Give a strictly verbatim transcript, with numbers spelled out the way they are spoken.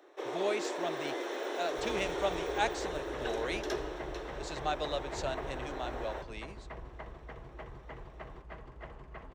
voice from the, uh, to him from the excellent glory. This is my beloved Son in whom I'm well pleased.